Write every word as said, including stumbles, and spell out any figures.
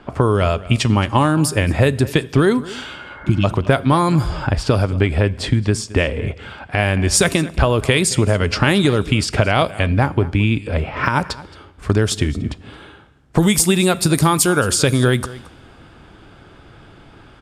for uh, each of my arms and head to fit through. Good luck with that, Mom. I still have a big head to this day. And the second pillowcase would have a triangular piece cut out, and that would be a hat for their student. For weeks leading up to the concert, our second grade